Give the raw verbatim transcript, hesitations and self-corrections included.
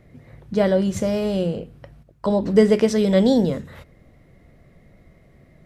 Ya lo hice como desde que soy una niña.